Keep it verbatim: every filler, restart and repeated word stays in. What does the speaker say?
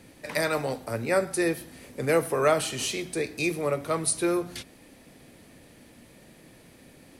animal on Yantif, and therefore Rashi Shita, even when it comes to